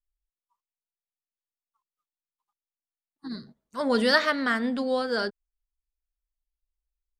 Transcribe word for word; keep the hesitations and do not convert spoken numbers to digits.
嗯，我觉得还蛮多的。